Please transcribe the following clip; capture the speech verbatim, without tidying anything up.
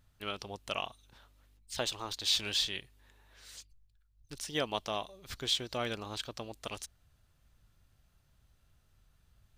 今だと思ったら、最初の話で死ぬし、で、次はまた復讐とアイドルの話かと思ったら、